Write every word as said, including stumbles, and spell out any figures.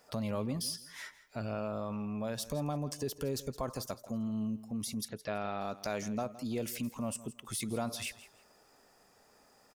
Tony Robbins. Uh, spune mai multe despre, despre partea asta, cum, cum simți că te-a, te-a ajutat, el fiind cunoscut cu siguranță și